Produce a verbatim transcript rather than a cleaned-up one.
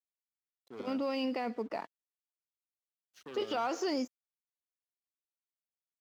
多多应该不敢，最主要是你